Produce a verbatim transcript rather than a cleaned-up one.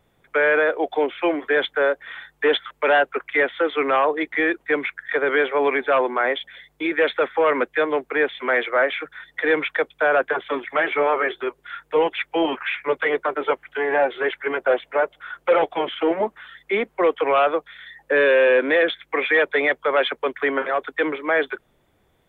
para o consumo desta, deste prato que é sazonal e que temos que cada vez valorizá-lo mais e desta forma, tendo um preço mais baixo, queremos captar a atenção dos mais jovens, de, de outros públicos que não têm tantas oportunidades de experimentar este prato para o consumo e, por outro lado, uh, neste projeto em época baixa Ponte Lima em Alta temos mais de